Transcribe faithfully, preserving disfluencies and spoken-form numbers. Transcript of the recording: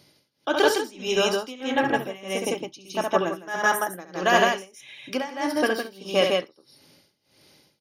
Otros individuos tienen una preferencia fetichista por las mamas naturales, grandes pero sin injertos.